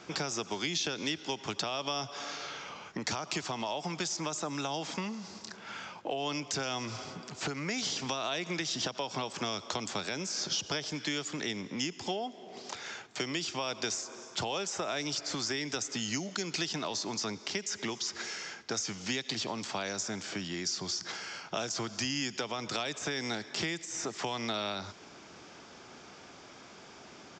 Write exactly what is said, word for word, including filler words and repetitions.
Zaporizhzhia, Dnipro, Poltawa, in Kharkiv haben wir auch ein bisschen was am Laufen. Und ähm, für mich war eigentlich, ich habe auch auf einer Konferenz sprechen dürfen in Dnipro, für mich war das Tollste eigentlich zu sehen, dass die Jugendlichen aus unseren Kids-Clubs, dass sie wirklich on fire sind für Jesus. Also die, da waren dreizehn Kids von äh,